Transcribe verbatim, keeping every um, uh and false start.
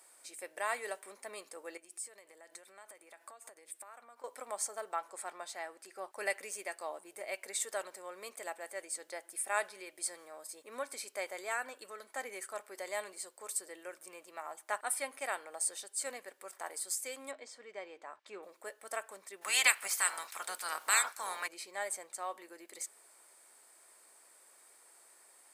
di febbraio l'appuntamento con l'edizione della giornata di raccolta del farmaco promossa dal Banco Farmaceutico. Con la crisi da Covid è cresciuta notevolmente la platea dei soggetti fragili e bisognosi. In molte città italiane i volontari del Corpo Italiano di Soccorso dell'Ordine di Malta affiancheranno l'associazione per portare sostegno e solidarietà. Chiunque potrà contribuire acquistando un prodotto da banco o un medicinale senza obbligo di prescrizione.